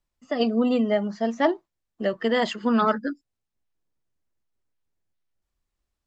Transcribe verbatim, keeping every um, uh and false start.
لسه قايلهولي المسلسل، لو كده اشوفه النهارده.